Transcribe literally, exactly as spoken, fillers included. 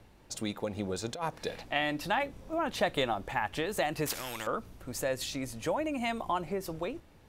last week when he was adopted. And tonight we want to check in on Patches and his owner, who says she's joining him on his weight